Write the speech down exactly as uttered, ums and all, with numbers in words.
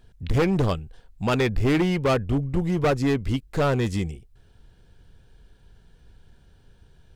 ঢেনঢন মানে ঢেড়ি বা ডুগডুগি বাজিয়ে ভিক্ষা আনে যিনি